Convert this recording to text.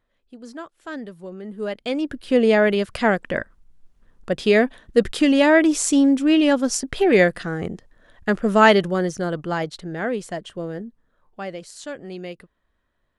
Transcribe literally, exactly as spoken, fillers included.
He was not fond of women who had any peculiarity of character. But here the peculiarity seemed really of a superior kind, and provided one is not obliged to marry such women, why they certainly make a